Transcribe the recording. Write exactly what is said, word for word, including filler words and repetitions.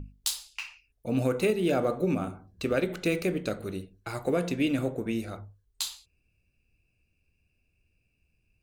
Omu hoteri y'abaguma tibari kuteeka ebitakuri ahakuba tibiineho kubiiha.